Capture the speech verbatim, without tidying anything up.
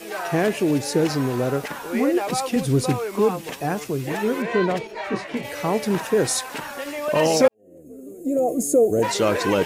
casually says in the letter, one of these kids was a good athlete. It really turned out this kid, Carlton Fisk. Oh. So, you know, so Red Sox legend.